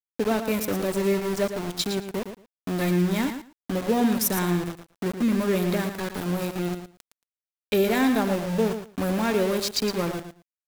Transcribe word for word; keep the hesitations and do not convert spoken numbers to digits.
kubaako ensonga ze beebuuza ku lukiiko nga nnya mu gw'omusanvu lukumi mu lwenda nkaaga mu ebiri era nga mu bo mwe mwali Oweekitiibwa